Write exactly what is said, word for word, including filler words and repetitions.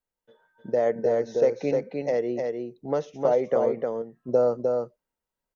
that the second Harry must fight on the